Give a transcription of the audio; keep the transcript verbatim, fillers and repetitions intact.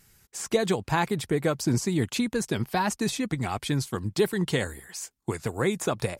Schedule package pickups and see your cheapest and fastest shipping options from different carriers. With the rates up to